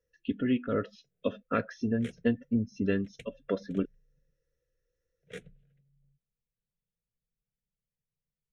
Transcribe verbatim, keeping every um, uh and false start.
Keep records of accidents and incidents of possible